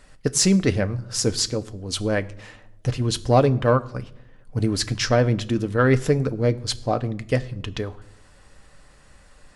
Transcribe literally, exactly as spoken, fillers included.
It seemed to him, so skillful was Wegg, that he was plotting darkly, when he was contriving to do the very thing that Wegg was plotting to get him to do.